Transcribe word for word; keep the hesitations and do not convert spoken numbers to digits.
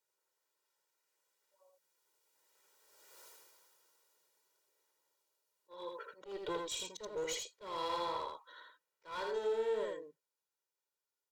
아, 근데 너 진짜 멋있다. 나는